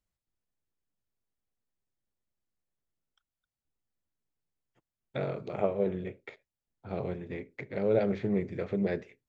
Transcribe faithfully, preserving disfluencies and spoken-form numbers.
آه، هقول لك هقول لك هو لا مش فيلم جديد، هو فيلم قديم.